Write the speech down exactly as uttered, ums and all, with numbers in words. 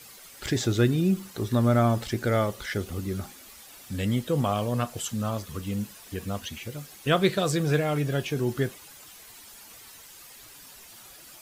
Tři sezení, to znamená třikrát šest hodin. Není to málo na osmnáct hodin jedna příšera? Já vycházím z reálí drače dvou pět.